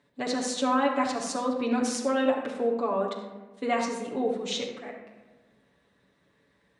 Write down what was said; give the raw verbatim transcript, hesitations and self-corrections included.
Let us strive that our souls be not swallowed up before God, for that is the awful shipwreck.